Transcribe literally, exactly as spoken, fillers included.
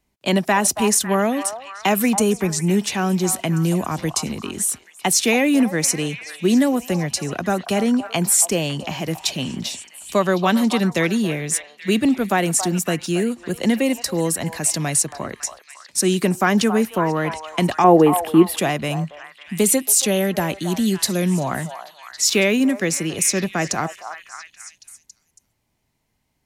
In a fast-paced world, every day brings new challenges and new opportunities. At Strayer University, we know a thing or two about getting and staying ahead of change. For over one hundred thirty years, we've been providing students like you with innovative tools and customized support, so you can find your way forward and always keep striving. Visit strayer dot e d u to learn more. Strayer University is certified to operate.